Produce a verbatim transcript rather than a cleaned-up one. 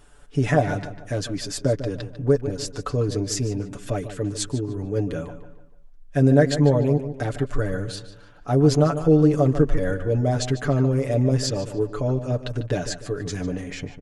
He had, as we suspected, witnessed the closing scene of the fight from the schoolroom window. And the next morning, after prayers, I was not wholly unprepared when Master Conway and myself were called up to the desk for examination.